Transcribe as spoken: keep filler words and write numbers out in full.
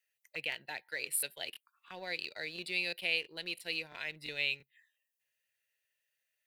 Again, that grace of like, "How are you? Are you doing okay? Let me tell you how I'm doing."